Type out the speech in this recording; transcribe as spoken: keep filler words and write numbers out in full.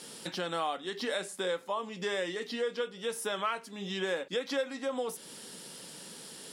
کنار، یکی استعفا میده، یکی یه جا دیگه سمت میگیره، یکی لیگ مس